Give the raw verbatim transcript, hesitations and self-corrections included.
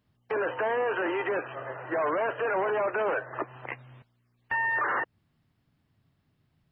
In the stairs, or you just, y'all resting, or what are y'all doing?